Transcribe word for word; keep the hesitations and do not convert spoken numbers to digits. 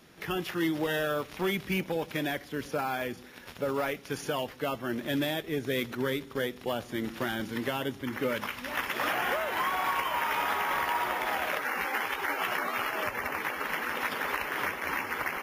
country where free people can exercise the right to self-govern, and that is a great, great blessing, friends, and God has been good.